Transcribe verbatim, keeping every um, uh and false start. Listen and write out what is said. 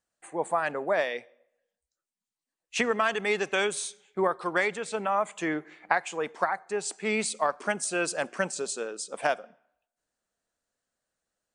we'll find a way. She reminded me that those who are courageous enough to actually practice peace are princes and princesses of heaven.